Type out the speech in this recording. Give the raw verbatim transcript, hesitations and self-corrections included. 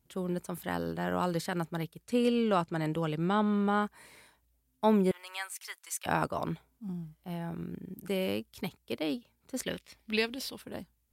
förtroendet som förälder och aldrig känna att man räcker till och att man är en dålig mamma. Omgivningens kritiska ögon. Mm. Um, det knäcker dig till slut. Blev det så för dig?